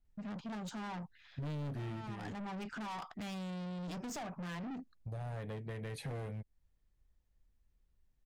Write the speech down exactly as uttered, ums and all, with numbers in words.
ในทางที่เราชอบดีดีดีเรามาวิเคราะห์ในเอพิโซดนั้นได้ในในในเชิง